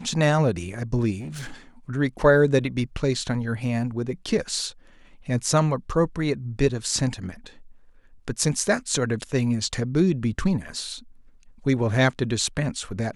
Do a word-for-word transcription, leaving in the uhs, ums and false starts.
functionality, I believe, would require that it be placed on your hand with a kiss and some appropriate bit of sentiment. But since that sort of thing is tabooed between us, we will have to dispense with that